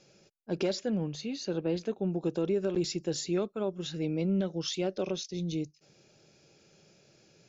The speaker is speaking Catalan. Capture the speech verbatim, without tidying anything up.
Aquest anunci serveix de convocatòria de licitació per al procediment negociat o restringit.